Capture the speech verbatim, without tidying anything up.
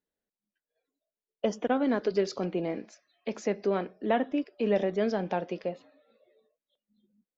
Es troben a tots els continents, exceptuant l'Àrtic i les regions antàrtiques.